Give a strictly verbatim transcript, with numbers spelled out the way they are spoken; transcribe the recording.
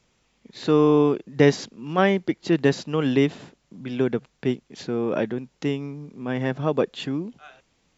So there's my picture there's no lift below the pig so I don't think mine have how about you